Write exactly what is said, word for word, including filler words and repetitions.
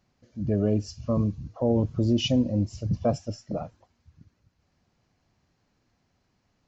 the race from pole position and set fastest lap.